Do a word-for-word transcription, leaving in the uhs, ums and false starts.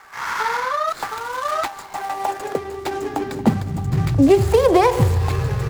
You see this?